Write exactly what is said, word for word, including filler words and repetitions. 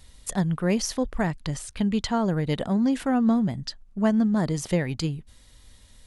Ungraceful practice can be tolerated only for a moment when the mud is very deep.